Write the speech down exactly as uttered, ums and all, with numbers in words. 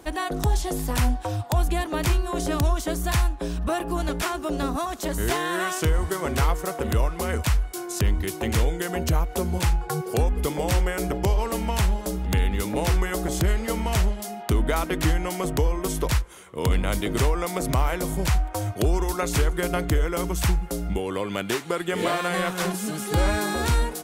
Qadar qo'shasan, o'zgarmading o'sha o'shasan, bir kuni qalbimdan o'chasan. Sevgi va nafratim yonmayu, sen ketding o'ngga men chap tomon. Xo'p tamom endi bo'laman, men yomonmi yoki sen yomon. Tugadigimiz bo'ldi stop, o'ynadik rolimiz mayli xo'p. G'ururlar sevgidan kelib ustup, bo'lolmadik birga mana yaqin.